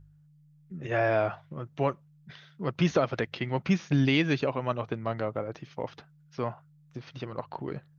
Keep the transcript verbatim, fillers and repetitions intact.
Ja, ja. Und One One Piece ist einfach der King. One Piece lese ich auch immer noch den Manga relativ oft. So, den finde ich immer noch cool.